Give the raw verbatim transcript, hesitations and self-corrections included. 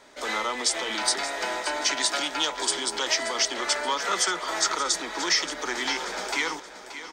Панорамы столицы. Через три дня после сдачи башни в эксплуатацию с Красной площади провели первый